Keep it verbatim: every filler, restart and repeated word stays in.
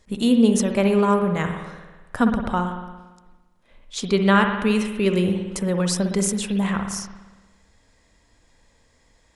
The evenings are getting longer now. Come, Papa. She did not breathe freely till they were some distance from the house.